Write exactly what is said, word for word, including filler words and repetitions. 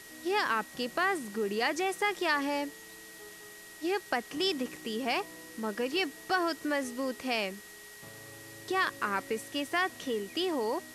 यह आपके पास गुड़िया जैसा क्या है? यह पतली दिखती है मगर ये बहुत मजबूत है। क्या आप इसके साथ खेलती हो?